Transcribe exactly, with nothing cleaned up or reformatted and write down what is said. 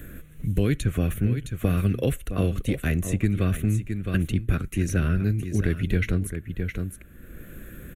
Beutewaffen waren oft auch die einzigen Waffen, an die Partisanen oder Widerstands